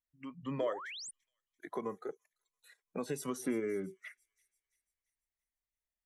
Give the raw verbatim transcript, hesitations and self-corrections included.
do, do norte econômica. Eu não sei se você